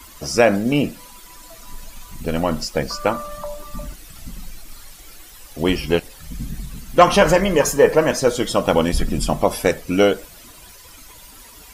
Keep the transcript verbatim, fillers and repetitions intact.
amis. Donnez-moi un petit instant. Oui, je l'ai. Donc, chers amis, merci d'être là. Merci à ceux qui sont abonnés, ceux qui ne sont pas, faites-le.